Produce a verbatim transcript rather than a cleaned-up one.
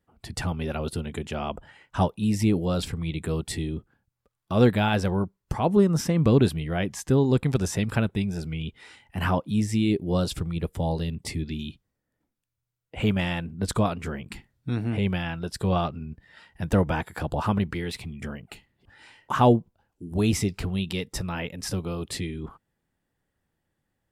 to tell me that I was doing a good job, how easy it was for me to go to other guys that were probably in the same boat as me, right? Still looking for the same kind of things as me, and how easy it was for me to fall into the, hey man, let's go out and drink. Mm-hmm. Hey man, let's go out and, and throw back a couple. How many beers can you drink? How wasted can we get tonight and still go to